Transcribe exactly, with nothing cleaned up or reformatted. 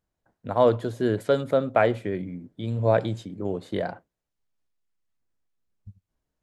然后就是纷纷白雪与樱花一起落下。